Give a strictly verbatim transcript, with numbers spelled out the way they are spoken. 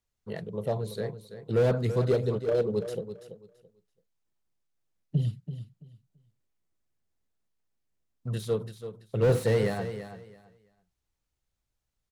يعني ما فاهم ازاي، اللي هو يا ابني خد يا ابني الموبايل وبتر. بالظبط. اللي هو ازاي يعني.